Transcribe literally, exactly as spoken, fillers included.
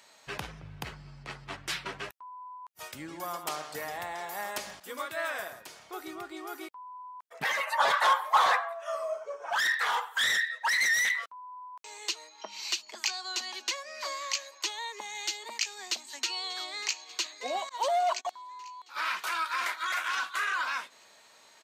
You are my dad. You're my dad. Woogie, woogie, woogie. Bitch, what the fuck? What the fuck? Cause I've already been there, done it, and doing this again. Oh, oh!